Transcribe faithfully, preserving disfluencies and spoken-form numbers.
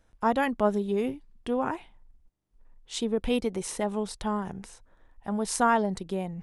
I don't bother you, do I?" She repeated this several times, and was silent again.